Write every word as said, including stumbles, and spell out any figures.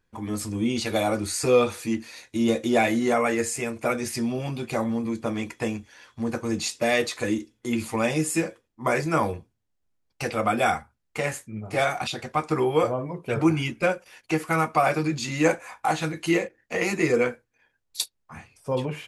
comendo sanduíche, a galera do surf, e, e aí ela ia se entrar nesse mundo, que é um mundo também que tem muita coisa de estética e, e influência, mas não, quer trabalhar, quer, Não, quer achar que é patroa, ela não é quer. bonita, quer ficar na praia todo dia, achando que é, é herdeira. Ai, Só tipo, luxo.